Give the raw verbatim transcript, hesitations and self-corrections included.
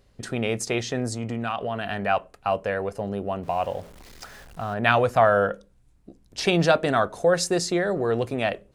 Between aid stations, you do not want to end up out there with only one bottle. Uh, now with our change up in our course this year, we're looking at